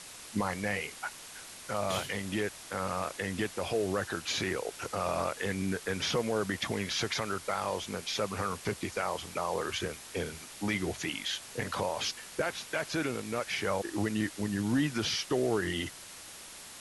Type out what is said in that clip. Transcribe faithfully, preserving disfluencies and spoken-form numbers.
my name uh, and get uh, and get the whole record sealed uh, in in somewhere between six hundred thousand and seven hundred fifty thousand dollars in in legal fees and costs. That's that's it in a nutshell. When you when you read the story